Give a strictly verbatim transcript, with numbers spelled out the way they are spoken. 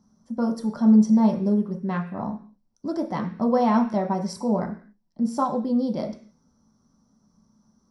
The boats will come in tonight loaded with mackerel. Look at them, away out there by the score, and salt will be needed.